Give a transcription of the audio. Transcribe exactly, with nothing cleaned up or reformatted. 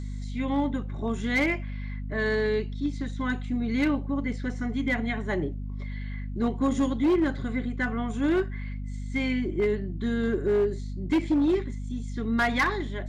de projets euh, qui se sont accumulés au cours des soixante-dix dernières années. Donc aujourd'hui, notre véritable enjeu, c'est euh, de euh, définir si ce maillage